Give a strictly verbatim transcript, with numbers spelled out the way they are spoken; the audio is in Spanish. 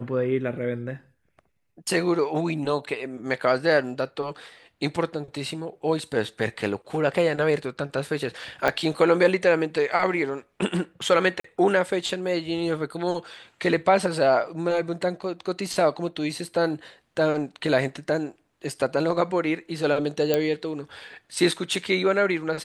puede ir, la revende. Seguro, uy, no, que me acabas de dar un dato importantísimo. Uy, espera, espera, qué locura que hayan abierto tantas fechas. Aquí en Colombia literalmente abrieron solamente una fecha en Medellín y fue como, ¿qué le pasa? O sea, un álbum tan co- cotizado como tú dices, tan, tan, que la gente tan, está tan loca por ir y solamente haya abierto uno. Sí escuché que iban a abrir una